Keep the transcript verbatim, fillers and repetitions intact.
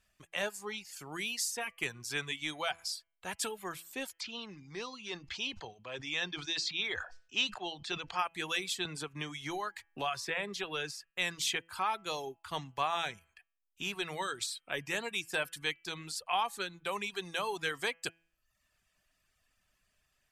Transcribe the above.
every three seconds in the U S That's over fifteen million people by the end of this year, equal to the populations of New York, Los Angeles, and Chicago combined. Even worse, identity theft victims often don't even know they're victims.